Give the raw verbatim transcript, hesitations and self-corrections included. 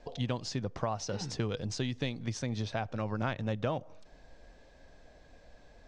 You don't see the process to it. And so you think these things just happen overnight, and they don't.